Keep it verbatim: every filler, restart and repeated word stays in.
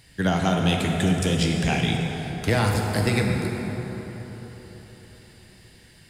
Figured out how to make a good veggie patty. Yeah, I think it